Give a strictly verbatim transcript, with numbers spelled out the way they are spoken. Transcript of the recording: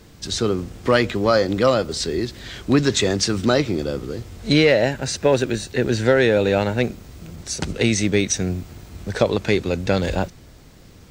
to sort of break away and go overseas with the chance of making it over there? Yeah, I suppose it was it was very early on. I think some Easy Beats and a couple of people had done it. That